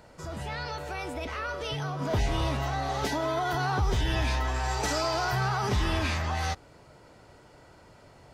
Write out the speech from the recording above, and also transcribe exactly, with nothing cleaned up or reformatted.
So tell my friends that I'll be over here. Oh, yeah. Oh, yeah.